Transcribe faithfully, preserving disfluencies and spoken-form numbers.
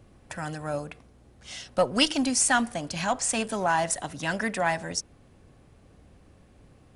are on the road. But we can do something to help save the lives of younger drivers